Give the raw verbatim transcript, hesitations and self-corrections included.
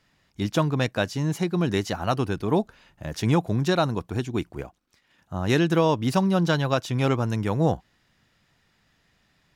일정 금액까지는 세금을 내지 않아도 되도록 증여 공제라는 것도 해주고 있고요. 어, 예를 들어 미성년 자녀가 증여를 받는 경우